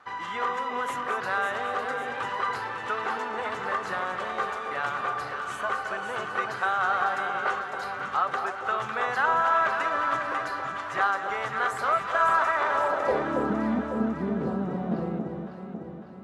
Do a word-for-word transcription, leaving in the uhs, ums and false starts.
यूं मुस्कुराए तुमने न जाने क्या सपने दिखाए, अब तो मेरा दिल जागे न सोता है।